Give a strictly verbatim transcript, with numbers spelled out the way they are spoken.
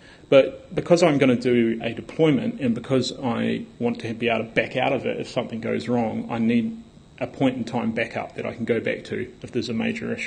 But because I'm going to do a deployment and because I want to be able to back out of it if something goes wrong, I need a point in time backup that I can go back to if there's a major issue.